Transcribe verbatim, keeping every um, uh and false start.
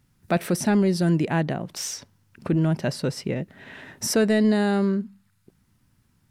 but for some reason the adults could not associate. So then um,